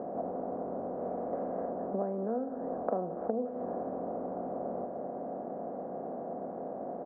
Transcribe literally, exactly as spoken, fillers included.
Война, конфуз.